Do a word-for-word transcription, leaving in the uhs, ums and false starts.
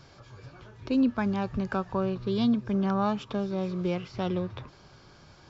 ты непонятный какой то я не поняла что за сбер салют